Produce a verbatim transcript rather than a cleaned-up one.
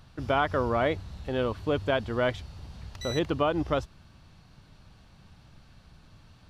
back or right, and it'll flip that direction. So hit the button, press